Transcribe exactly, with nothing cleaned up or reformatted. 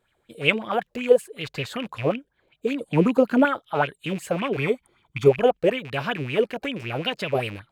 ᱮᱢ ᱟᱨ T S station ᱠᱷᱚᱱ ᱤᱧ ᱩᱰᱩᱠ ᱟᱠᱟᱱᱟ ᱟᱨ ᱤᱧ ᱥᱟᱢᱟᱝ ᱨᱮ ᱡᱚᱵᱽᱨᱟ ᱯᱮᱨᱮᱡ ᱰᱟᱦᱟᱨ ᱧᱮᱞ ᱠᱟᱛᱮᱧ ᱞᱟᱸᱜᱟ ᱪᱟᱵᱟᱭᱮᱱᱟ ᱾